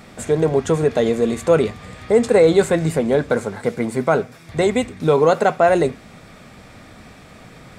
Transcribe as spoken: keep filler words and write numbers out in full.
de muchos detalles de la historia, entre ellos el diseño del personaje principal. David logró atrapar al lector